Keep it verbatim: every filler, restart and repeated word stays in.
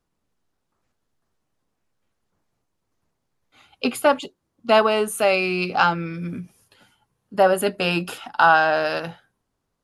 Except there was a, um there was a big, uh